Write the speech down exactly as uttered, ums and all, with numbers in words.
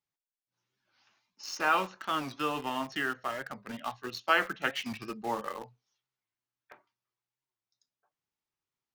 South Connesville Volunteer Fire Company offers fire protection to the borough.